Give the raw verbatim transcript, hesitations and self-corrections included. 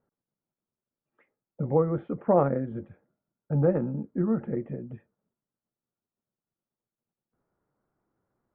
The boy was surprised and then irritated.